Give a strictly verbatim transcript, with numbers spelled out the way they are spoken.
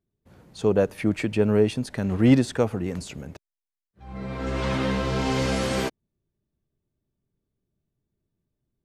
so that future generations can rediscover the instrument.